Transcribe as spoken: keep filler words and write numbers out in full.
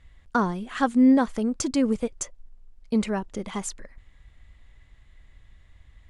"I have nothing to do with it," interrupted Hesper.